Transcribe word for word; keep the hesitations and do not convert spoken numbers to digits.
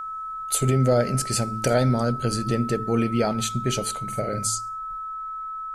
Zudem war er insgesamt dreimal Präsident der Bolivianischen Bischofskonferenz.